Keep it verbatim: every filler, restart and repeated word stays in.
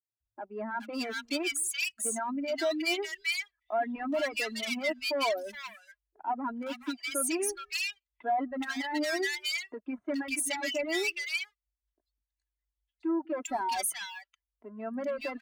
अब यहाँ पे है सिक्स डिनोमिनेटर में और न्यूमरेटर में है फोर। अब हमने सिक्स को भी ट्वेल्व बनाना है तो किससे मल्टीप्लाई करें? टू के साथ। तो न्यूमरेटर